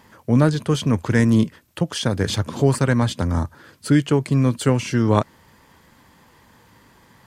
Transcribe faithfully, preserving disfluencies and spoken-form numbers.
同じ年の暮れに特赦で釈放されましたが、追徴金の徴収は